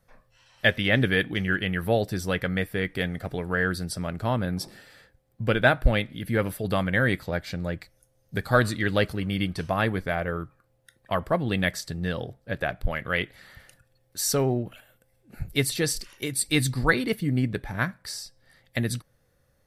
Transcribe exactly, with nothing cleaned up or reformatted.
at the end of it, when you're in your vault, is like a mythic and a couple of rares and some uncommons. But at that point, if you have a full Dominaria collection, like the cards that you're likely needing to buy with that are are probably next to nil at that point, right? So it's just it's it's great if you need the packs, and it's